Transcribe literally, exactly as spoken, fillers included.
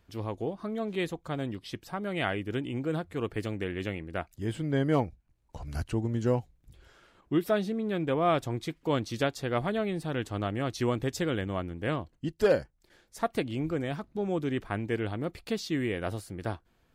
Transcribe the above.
주하고 학령기에 속하는 육십사 명의 아이들은 인근 학교로 배정될 예정입니다. 육십사 명. 겁나 조금이죠. 울산시민연대와 정치권, 지자체가 환영 인사를 전하며 지원 대책을 내놓았는데요. 이때 사택 인근의 학부모들이 반대를 하며 피켓 시위에 나섰습니다.